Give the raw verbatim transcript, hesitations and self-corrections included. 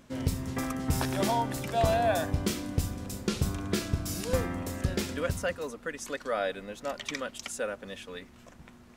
Go home to Bel Air. The Duet Cycle is a pretty slick ride, and there's not too much to set up initially.